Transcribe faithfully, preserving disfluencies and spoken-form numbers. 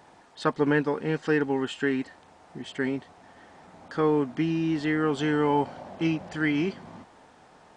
supplemental inflatable restraint restraint code B zero zero eight three.